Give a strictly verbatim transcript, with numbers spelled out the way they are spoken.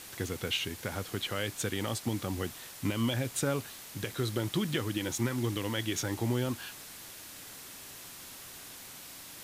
következetesség. Tehát, hogyha egyszer én azt mondtam, hogy nem mehetsz el, de közben tudja, hogy én ezt nem gondolom egészen komolyan,